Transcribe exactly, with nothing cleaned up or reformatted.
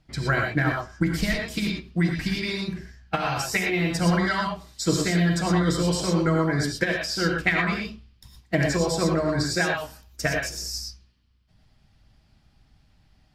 to rank. Now, we can't keep repeating uh, San Antonio. So San Antonio is also known as Bexar County, and it's also known as South Texas.